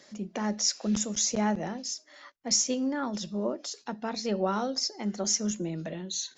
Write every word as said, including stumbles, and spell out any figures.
entitats consorciades assigna els vots a parts iguals entre els seus membres.